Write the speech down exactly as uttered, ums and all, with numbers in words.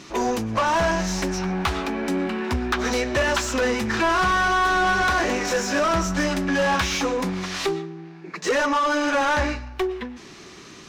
упасть в небесный край, где звезды пляшут. Где мой рай?